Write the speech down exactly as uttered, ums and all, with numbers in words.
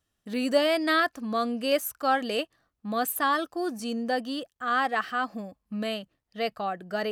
हृदयनाथ मङ्गेशकरले मसालको जिन्दगी आ रहा हूँ मैं रेकर्ड गरे।